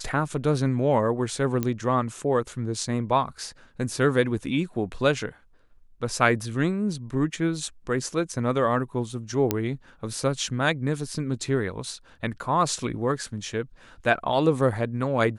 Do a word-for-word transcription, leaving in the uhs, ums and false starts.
half a dozen more were severally drawn forth from the same box, and surveyed with equal pleasure. Besides rings, brooches, bracelets, and other articles of jewelry of such magnificent materials and costly workmanship that Oliver had no idea